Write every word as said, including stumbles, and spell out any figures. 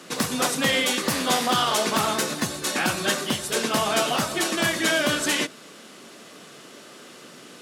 Dat is niet normaal, man. En met iets te nog heel